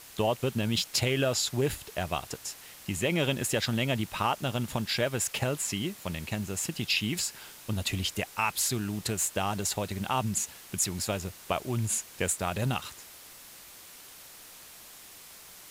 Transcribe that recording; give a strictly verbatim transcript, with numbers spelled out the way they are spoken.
Dort wird nämlich Taylor Swift erwartet. Die Sängerin ist ja schon länger die Partnerin von Travis Kelce von den Kansas City Chiefs und natürlich der absolute Star des heutigen Abends, beziehungsweise bei uns der Star der Nacht.